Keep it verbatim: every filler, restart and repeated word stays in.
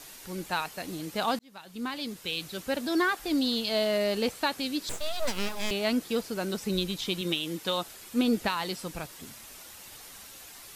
puntata. Niente, oggi va di male in peggio. Perdonatemi eh, l'estate vicina e anch'io sto dando segni di cedimento mentale soprattutto.